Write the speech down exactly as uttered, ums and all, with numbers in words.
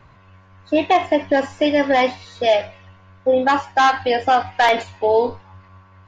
She takes him to see the relationship, and he must stop being so vengeful.